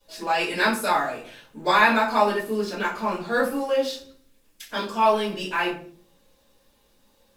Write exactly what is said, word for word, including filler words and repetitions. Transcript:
Like, and I'm sorry. Why am I calling it foolish? I'm not calling her foolish. I'm calling the I